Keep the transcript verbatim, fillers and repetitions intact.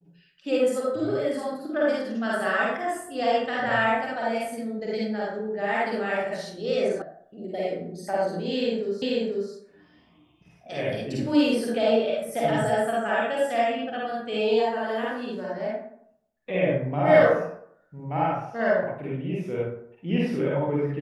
Que eles vão tudo eles vão tudo pra dentro de umas arcas, e aí cada arca aparece num determinado lugar, tem uma arca chinesa, e daí nos Estados Unidos, Unidos. É, é tipo isso, que aí essas arcas servem para manter a galera viva, né? É, mas, mas é. a premissa, isso é uma coisa que